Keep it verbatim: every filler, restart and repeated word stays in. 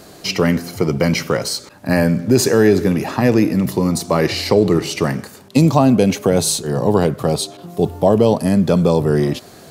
strength for the bench press. And this area is going to be highly influenced by shoulder strength. Incline bench press or overhead press, both barbell and dumbbell variation.